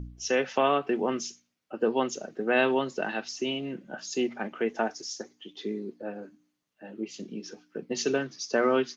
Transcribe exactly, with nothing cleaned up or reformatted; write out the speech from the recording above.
So far, the ones the ones the rare ones that I have seen, I've seen pancreatitis secondary to uh, uh, recent use of prednisolone, to steroids.